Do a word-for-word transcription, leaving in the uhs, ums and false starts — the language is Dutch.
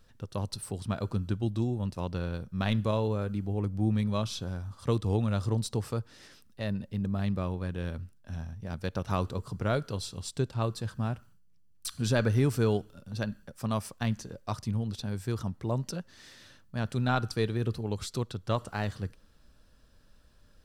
Dat had volgens mij ook een dubbel doel, want we hadden mijnbouw uh, die behoorlijk booming was. Uh, grote honger naar grondstoffen. En in de mijnbouw werden, uh, ja, werd dat hout ook gebruikt als, als stuthout, zeg maar. Dus we hebben heel veel, zijn, vanaf eind achttienhonderd zijn we veel gaan planten. Maar ja, toen na de Tweede Wereldoorlog stortte dat eigenlijk